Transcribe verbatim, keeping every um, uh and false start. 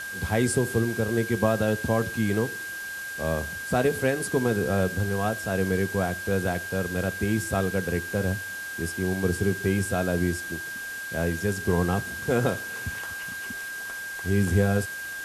ढाई सौ फिल्म करने के बाद आई थॉट कि यू नो सारे फ्रेंड्स को मैं धन्यवाद, सारे मेरे को एक्टर्स एक्टर मेरा तेईस साल का डायरेक्टर है, इसकी उम्र सिर्फ तेईस साल अभी इसकी, is just grown up, he is here.